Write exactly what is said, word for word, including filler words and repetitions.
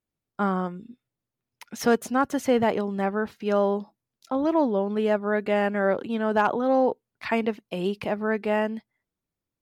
Um, so it's not to say that you'll never feel a little lonely ever again, or, you know, that little kind of ache ever again.